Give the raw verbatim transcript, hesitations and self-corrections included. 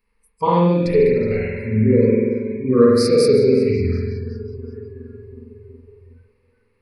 finally taken aback and really, you are excessively eager.